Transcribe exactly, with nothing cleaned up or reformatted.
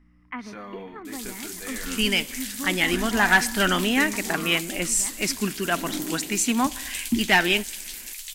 Cine. Añadimos la gastronomía, que también es, es cultura, por supuestísimo, y también